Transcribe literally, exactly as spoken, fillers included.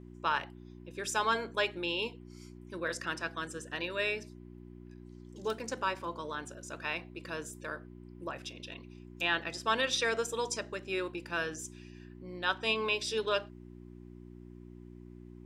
But if you're someone like me who wears contact lenses anyway, look into bifocal lenses, okay? Because they're life-changing. And I just wanted to share this little tip with you because nothing makes you look